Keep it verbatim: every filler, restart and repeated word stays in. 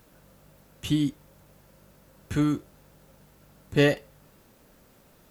ピ、プ、ペ